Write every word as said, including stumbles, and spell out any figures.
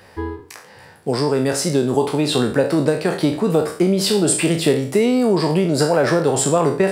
Bonjour et merci de nous retrouver sur le plateau d'un cœur qui écoute votre émission de spiritualité. Aujourd'hui, nous avons la joie de recevoir le Père